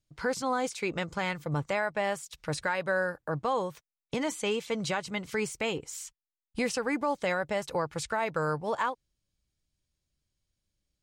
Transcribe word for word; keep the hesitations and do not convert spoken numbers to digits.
Personalized treatment plan from a therapist, prescriber, or both in a safe and judgment-free space. Your Cerebral therapist or prescriber will out